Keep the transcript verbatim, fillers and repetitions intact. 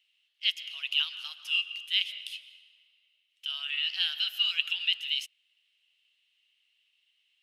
ett par gamla dubbdäck. Det har ju även förekommit viss